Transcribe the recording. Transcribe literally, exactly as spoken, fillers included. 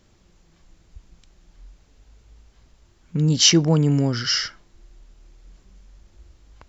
ничего не можешь